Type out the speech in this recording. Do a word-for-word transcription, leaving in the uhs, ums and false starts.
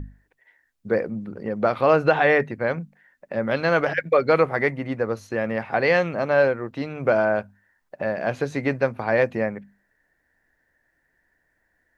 ب... ب... يعني بقى خلاص ده حياتي، فاهم؟ آه، مع ان انا بحب اجرب حاجات جديدة، بس يعني حاليا انا الروتين بقى آه، اساسي جدا في حياتي يعني.